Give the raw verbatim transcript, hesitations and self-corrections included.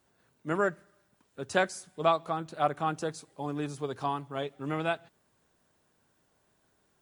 Remember, a text without con- out of context only leaves us with a con, right? Remember that?